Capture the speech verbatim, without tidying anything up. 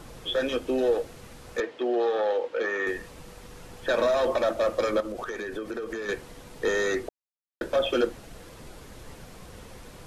dos años estuvo, estuvo eh, cerrado para, para, para las mujeres. Yo creo que eh, el espacio le